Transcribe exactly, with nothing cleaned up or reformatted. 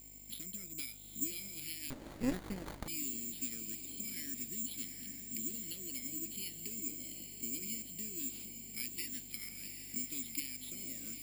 So I'm talking about, we all have skills that are required to do something. We don't know it all, we can't do it all. But what you have to do is identify what those gaps are